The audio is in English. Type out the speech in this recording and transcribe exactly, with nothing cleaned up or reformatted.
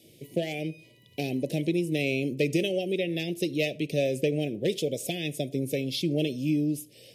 from um, the company's name. They didn't want me to announce it yet because they wanted Rachel to sign something saying she wouldn't use